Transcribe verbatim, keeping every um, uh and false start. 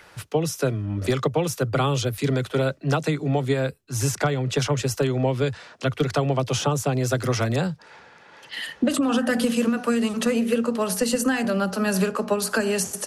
w Polsce, w Wielkopolsce branże, firmy, które na tej umowie zyskają, cieszą się z tej umowy, dla których ta umowa to szansa, a nie zagrożenie? Być może takie firmy pojedyncze i w Wielkopolsce się znajdą, natomiast Wielkopolska jest